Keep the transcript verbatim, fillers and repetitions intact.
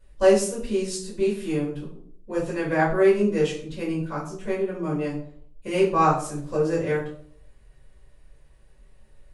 Place the piece to be fumed with an evaporating dish containing concentrated ammonia in a box and close it airtight.